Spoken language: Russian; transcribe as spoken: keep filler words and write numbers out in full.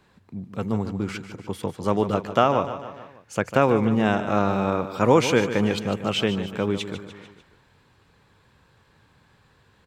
одном из бывших корпусов завода «Октава». С «Октавой» у меня э, хорошие, конечно, отношения, в кавычках.